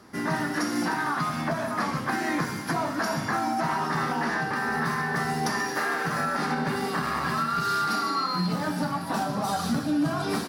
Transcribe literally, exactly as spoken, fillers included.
Hands on fire, looking up.